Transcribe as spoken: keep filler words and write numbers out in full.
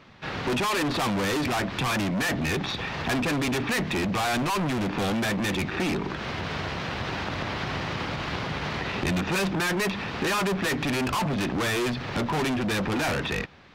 which are in some ways like tiny magnets and can be deflected by a non-uniform magnetic field. In the first magnet, they are deflected in opposite ways according to their polarity.